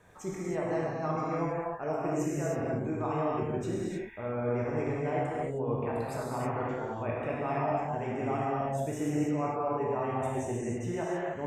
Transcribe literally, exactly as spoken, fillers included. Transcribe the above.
particulière d'un variant, alors que les cétales ont deux variantes de petits. Euh, les Renegade Knight ont quatre ou cinq variantes, ouais, quatre variantes avec des variants spécialisés corps à corps, des variants spécialisés tir.